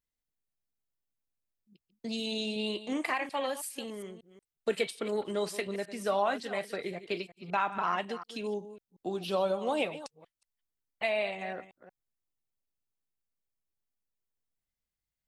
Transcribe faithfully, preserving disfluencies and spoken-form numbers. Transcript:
E um cara falou assim porque, tipo, no no segundo episódio, né, foi aquele babado que o o Joel morreu. Eh